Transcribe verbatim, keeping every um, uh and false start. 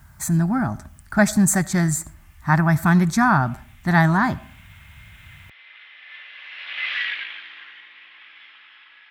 in the world. Questions such as, how do I find a job that I like?